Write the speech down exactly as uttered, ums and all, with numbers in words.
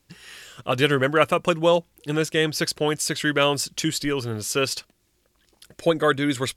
Uh, DeAndre Bembry, I thought, played well in this game. Six points, six rebounds, two steals, and an assist. Point guard duties were